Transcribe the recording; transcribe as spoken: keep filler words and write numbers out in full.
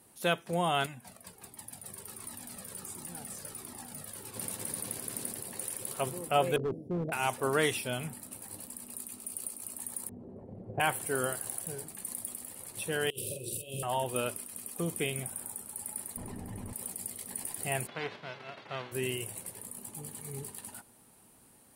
Step one of, of the machine operation. After Terry has seen all the hooping and placement of the